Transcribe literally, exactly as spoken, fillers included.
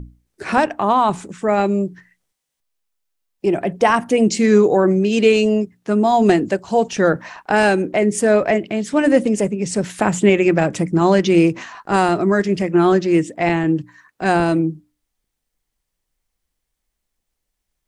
cut off from, you know, adapting to or meeting the moment, the culture. Um, and so, and, and it's one of the things I think is so fascinating about technology, uh, emerging technologies, and um,